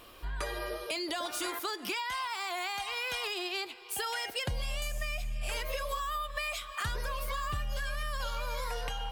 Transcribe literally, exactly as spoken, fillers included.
And don't you forget, so if you need me, if you want me, I'm gonna follow.